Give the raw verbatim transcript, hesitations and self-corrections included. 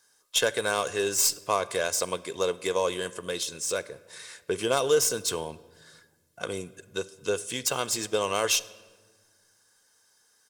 checking out his podcast. I'm going to let him give all your information in a second. But if you're not listening to him, I mean, the the few times he's been on our show,